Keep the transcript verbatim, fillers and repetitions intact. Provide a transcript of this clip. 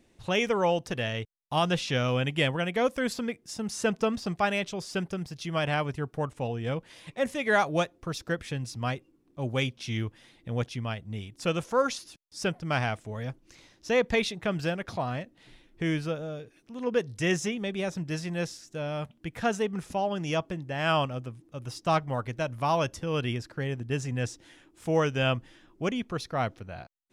play the role today on the show. And again, we're going to go through some some symptoms, some financial symptoms that you might have with your portfolio and figure out what prescriptions might await you and what you might need. So the first symptom I have for you, say a patient comes in, a client, who's a little bit dizzy, maybe has some dizziness uh, because they've been following the up and down of the of the stock market. That volatility has created the dizziness for them. What do you prescribe for that?